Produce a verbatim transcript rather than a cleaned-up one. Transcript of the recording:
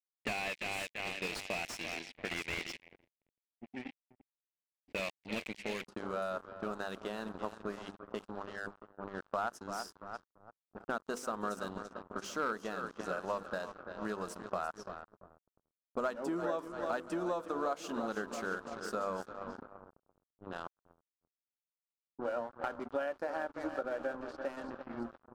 dive dive dive those classes is pretty amazing. So I'm looking forward to uh, doing that again, and hopefully taking one of your one of your classes. If not this summer, then for sure again, because I love that realism class. But I do love I do love the Russian literature, so you know. Well, I'd be glad to have you, but I'd understand if you